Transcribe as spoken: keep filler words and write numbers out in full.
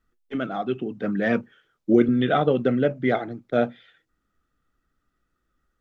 دايما قعدته قدام لاب، وان القعده قدام لاب يعني انت